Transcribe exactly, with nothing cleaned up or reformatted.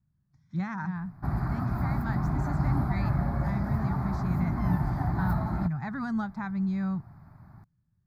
Yeah. Yeah. Thank you very much. This has been great. I really appreciate it. And, um, you know, everyone loved having you.